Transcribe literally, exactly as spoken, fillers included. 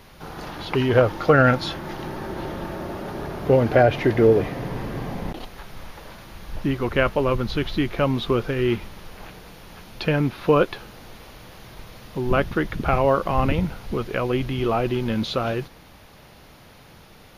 so you have clearance going past your dually. The EcoCap eleven sixty comes with a ten foot electric power awning with L E D lighting inside.